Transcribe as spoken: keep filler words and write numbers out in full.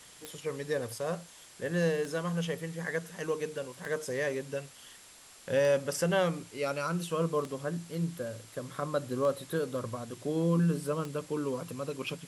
السوشيال ميديا نفسها، لان زي ما احنا شايفين في حاجات حلوه جدا وفي حاجات سيئه جدا. آه، بس انا يعني عندي سؤال برضو، هل انت كمحمد دلوقتي تقدر بعد كل الزمن ده كله واعتمادك بشكل